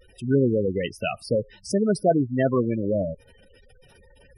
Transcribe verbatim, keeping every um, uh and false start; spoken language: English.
It's really, really great stuff. So cinema studies never went away.